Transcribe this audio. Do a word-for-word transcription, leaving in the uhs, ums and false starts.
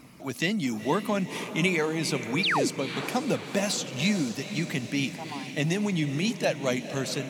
within you. Work on any areas of weakness, but become the best you that you can be. And then when you meet that right person,